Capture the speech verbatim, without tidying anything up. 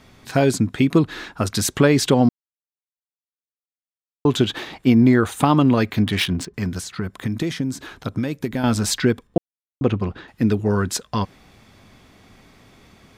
thousand people, has displaced almost resulted in near famine-like conditions in the Strip, conditions that make the Gaza Strip uninhabitable, in the words of